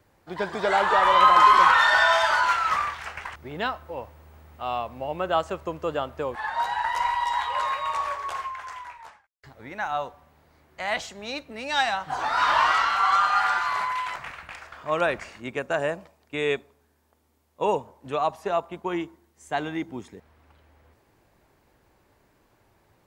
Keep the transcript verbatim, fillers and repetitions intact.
तू चल तू जलाल क्या वीना? ओ मोहम्मद आसिफ तुम तो जानते हो। वीना आओ, ऐशमीत नहीं आया। ऑलराइट, ये कहता है कि ओ जो आपसे आपकी कोई सैलरी पूछ ले।